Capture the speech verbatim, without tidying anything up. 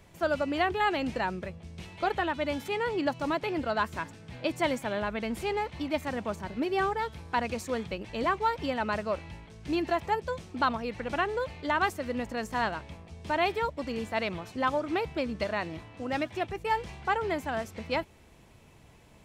Solo con mirarla me entra hambre. Corta las berenjenas y los tomates en rodajas. Échale sal a las berenjenas y deja reposar media hora para que suelten el agua y el amargor. Mientras tanto, vamos a ir preparando la base de nuestra ensalada. Para ello utilizaremos la Gourmet Mediterránea, una mezcla especial para una ensalada especial.